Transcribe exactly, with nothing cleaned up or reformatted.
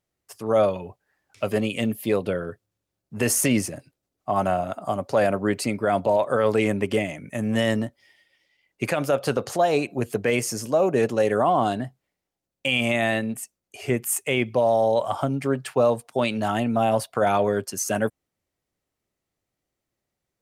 throw of any infielder this season on a on a play on a routine ground ball early in the game. And then he comes up to the plate with the bases loaded later on and hits a ball one twelve point nine miles per hour to center